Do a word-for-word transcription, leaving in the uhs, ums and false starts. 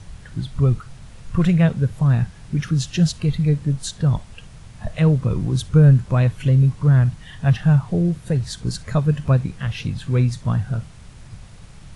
It was broken, putting out the fire, which was just getting a good start. Her elbow was burned by a flaming brand, and her whole face was covered by the ashes raised by her